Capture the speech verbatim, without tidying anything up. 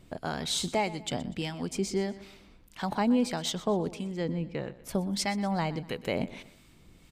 呃时代的转变。我其实很怀念小时候，我听着那个从山东来的北北